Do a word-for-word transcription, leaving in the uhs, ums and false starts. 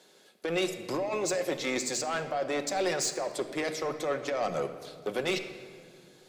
Beneath bronze effigies designed by the Italian sculptor Pietro Torrigiano, the Venetian